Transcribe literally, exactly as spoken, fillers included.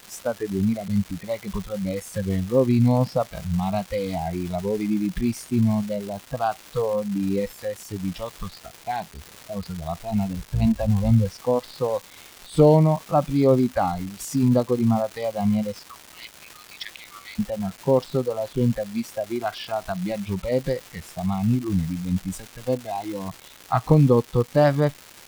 estate duemilaventitré che potrebbe essere rovinosa per Maratea. I lavori di ripristino del tratto di S S diciotto staccato a causa della frana del trenta novembre scorso sono la priorità. Il sindaco di Maratea Daniele Scopetti lo dice chiaramente nel corso della sua intervista rilasciata a Biagio Pepe, che stamani, lunedì ventisette febbraio, ha condotto T R